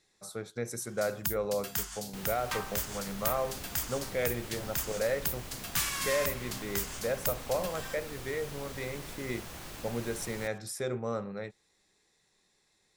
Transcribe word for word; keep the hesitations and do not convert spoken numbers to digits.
suas necessidades biológicas como um gato ou como um animal, não querem viver na floresta, não querem viver dessa forma, mas querem viver num ambiente, vamos dizer assim, né, do ser humano, né?